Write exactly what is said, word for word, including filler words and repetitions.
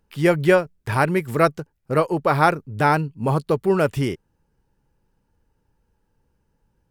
यज्ञ, धार्मिक व्रत र उपहार दान महत्त्वपूर्ण थिए।